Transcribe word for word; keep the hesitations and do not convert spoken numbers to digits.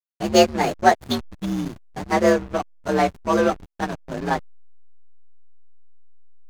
and then like what seems to be another rock, or like polar rock kind of a light.